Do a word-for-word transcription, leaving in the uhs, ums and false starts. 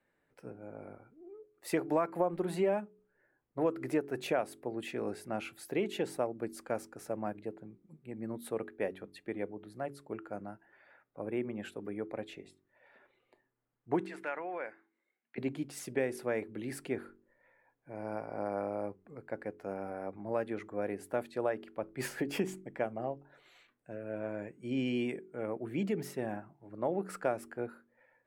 Всех благ вам, друзья. Ну вот где-то час получилась наша встреча. Стало быть, сказка сама где-то минут сорок пять. Вот теперь я буду знать, сколько она по времени, чтобы ее прочесть. Будьте здоровы, берегите себя и своих близких. Как это молодежь говорит, ставьте лайки, подписывайтесь на канал. И увидимся в новых сказках